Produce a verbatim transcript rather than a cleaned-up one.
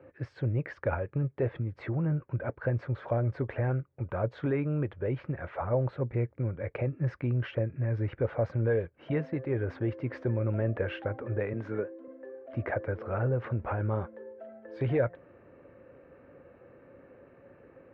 ist zunächst gehalten, Definitionen und Abgrenzungsfragen zu klären, um darzulegen, mit welchen Erfahrungsobjekten und Erkenntnisgegenständen er sich befassen will. Hier seht ihr das wichtigste Monument der Stadt und der Insel, die Kathedrale von Palma. Sicher.